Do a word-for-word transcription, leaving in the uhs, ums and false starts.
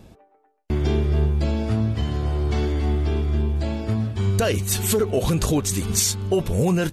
Tyd vir oggendgodsdiens op honderd